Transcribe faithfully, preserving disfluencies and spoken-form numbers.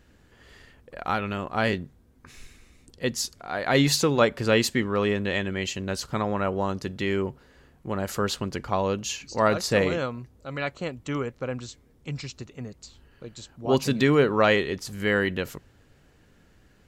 I don't know. I it's I, I used to like because I used to be really into animation. That's kind of what I wanted to do when I first went to college. Or I'd I say, am. I mean, I can't do it, but I'm just interested in it. Like just well, to do it right, it's very difficult.